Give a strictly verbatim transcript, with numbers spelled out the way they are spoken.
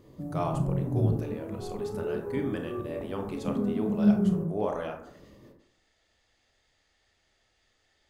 Kaospodin kuuntelijoilla se olisi tänään kymmenennen jonkin sortin juhlajakson vuoro. Ja